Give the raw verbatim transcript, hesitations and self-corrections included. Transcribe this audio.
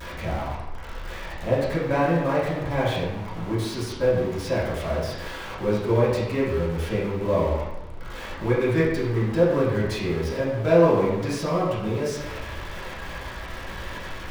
cow, and combating my compassion, which suspended the sacrifice, was going to give her the fatal blow, when the victim, redoubling her tears and bellowing, disarmed me as